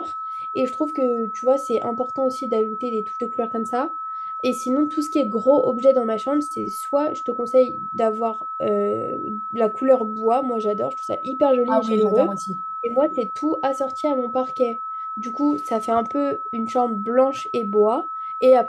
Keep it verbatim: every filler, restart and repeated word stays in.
Et je trouve que, tu vois, c'est important aussi d'ajouter des touches de couleur comme ça. Et sinon, tout ce qui est gros objet dans ma chambre, c'est soit je te conseille d'avoir euh, la couleur bois. Moi, j'adore, je trouve ça hyper joli Ah et oui, j'adore chaleureux. aussi. Et moi, c'est tout assorti à mon parquet. Du coup, ça fait un peu une chambre blanche et bois. Et